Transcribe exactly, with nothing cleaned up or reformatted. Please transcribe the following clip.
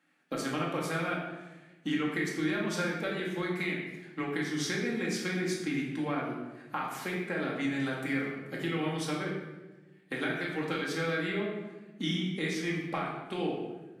la semana pasada, y lo que estudiamos a detalle fue que lo que sucede en la esfera espiritual afecta a la vida en la tierra. Aquí lo vamos a ver. El ángel fortaleció a Darío y eso impactó